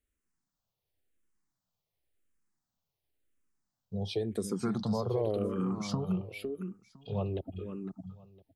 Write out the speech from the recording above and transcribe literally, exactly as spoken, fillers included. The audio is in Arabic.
ماشي، انت ماشي، سافرت انت بره سافرت بره شغل شغل ولا؟ ولا